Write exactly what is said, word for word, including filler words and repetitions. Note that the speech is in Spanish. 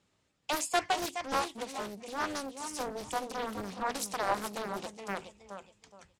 Esta película definitivamente se ubica entre los mejores trabajos del director.